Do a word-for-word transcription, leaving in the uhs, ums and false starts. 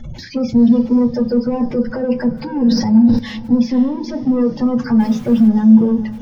siis mis nüüd nimetatud võetud karikatuursem, mis on ilmselt mõjutanud ka naiste hinnanguid.